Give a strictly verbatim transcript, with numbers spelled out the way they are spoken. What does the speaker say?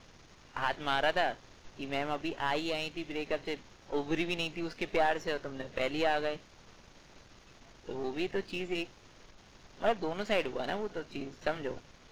हाथ मारा था कि मैम अभी आई आई थी ब्रेकअप से, उभरी भी नहीं थी उसके प्यार से और तुमने पहले आ गए। तो वो भी तो चीज एक मतलब दोनों साइड हुआ ना वो तो चीज, समझो।